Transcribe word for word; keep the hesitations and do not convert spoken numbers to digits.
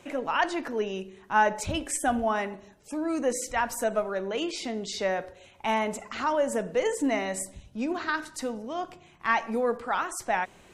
Psychologically uh, takes someone through the steps of a relationship, and how as a business you have to look at your prospect